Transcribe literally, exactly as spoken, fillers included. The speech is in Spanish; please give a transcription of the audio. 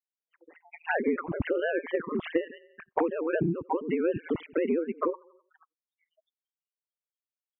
Hay mucho darse a conocer, colaborando con diversos periódicos.